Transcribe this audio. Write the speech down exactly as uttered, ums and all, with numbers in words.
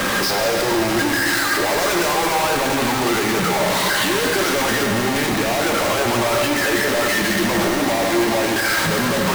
സഹായത്തോടുകൂടി വളരെ വ്യാപകമായ നമ്മൾ നമ്മൾ കൈകെട്ടുക ഏക്കർ കണക്കിന് ഭൂമി വ്യാജ പണയമുണ്ടാക്കി കൈക്കലാക്കിയിരിക്കുന്ന ഭൂമാഫിയുമായി ബന്ധപ്പെട്ട്